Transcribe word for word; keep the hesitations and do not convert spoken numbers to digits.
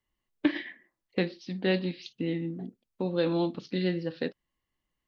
C'est super difficile. Faut vraiment, parce que j'ai déjà fait.